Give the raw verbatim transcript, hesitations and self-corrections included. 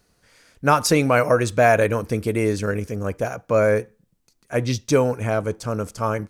Not saying my art is bad. I don't think it is or anything like that, but I just don't have a ton of time